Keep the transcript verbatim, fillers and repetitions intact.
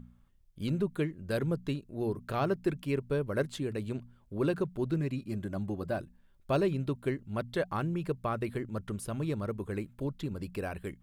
இந்துக்கள் தர்மத்தை ஓர் காலத்திற்கேற்ப வளர்ச்சியடையும் உலகப் பொதுநெறி என்று நம்புவதால், பல இந்துக்கள் மற்ற ஆன்மீகப் பாதைகள் மற்றும் சமய மரபுகளை போற்றி மதிக்கிறார்கள்.